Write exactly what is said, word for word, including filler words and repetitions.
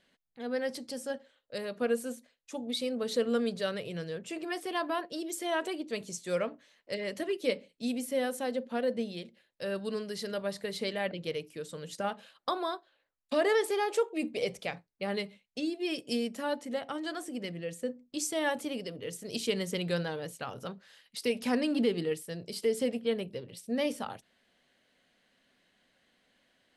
Ya, ben açıkçası, eee, parasız çok bir şeyin başarılamayacağına inanıyorum. Çünkü mesela ben iyi bir seyahate gitmek istiyorum. Eee, tabii ki iyi bir seyahat sadece para değil, eee, bunun dışında başka şeyler de gerekiyor sonuçta ama para mesela çok büyük bir etken. Yani iyi bir, iii, tatile anca nasıl gidebilirsin? İş seyahatiyle gidebilirsin, iş yerinin seni göndermesi lazım. İşte, kendin gidebilirsin, işte, sevdiklerine gidebilirsin, neyse artık.